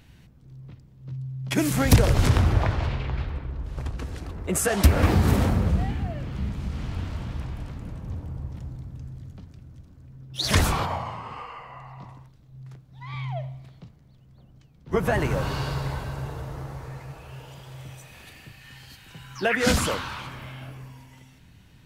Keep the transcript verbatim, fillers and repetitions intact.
Confringo! Incendio! Revelio! Levioso!